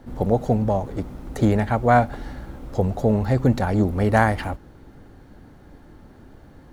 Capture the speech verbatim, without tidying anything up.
ผมก็คงบอกอีกทีนะครับว่าผมคงให้คุณจ๋าอยู่ไม่ได้ครับ